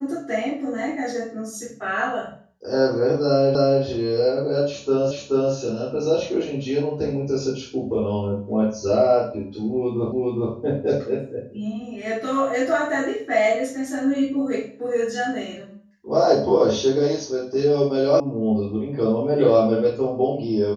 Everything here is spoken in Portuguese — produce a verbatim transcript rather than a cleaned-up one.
Muito tempo, né, que a gente não se fala. É verdade, é, é a distância, distância, né? Apesar de que hoje em dia não tem muito essa desculpa não, né? Com WhatsApp, tudo, tudo. Sim, eu tô, eu tô até de férias pensando em ir para o Rio, pro Rio de Janeiro. Vai, pô, chega aí, você vai ter o melhor do mundo, tô brincando, não o melhor, mas vai ter um bom guia.